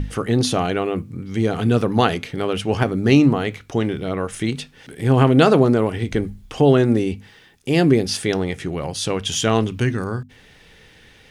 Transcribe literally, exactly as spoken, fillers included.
for inside on a via another mic. In other words, we'll have a main mic pointed at our feet. He'll have another one that he can pull in the ambience feeling, if you will, so it just sounds bigger.